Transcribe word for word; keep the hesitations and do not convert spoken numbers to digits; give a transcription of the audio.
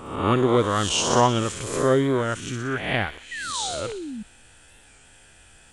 I wonder whether I'm strong enough to throw you after your hat, he said.